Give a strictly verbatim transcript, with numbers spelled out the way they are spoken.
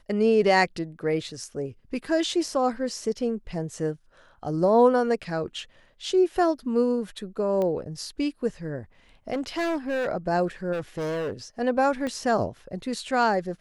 Enid acted graciously. Because she saw her sitting pensive, alone on the couch, she felt moved to go and speak with her, and tell her about her affairs, and about herself, and to strive, if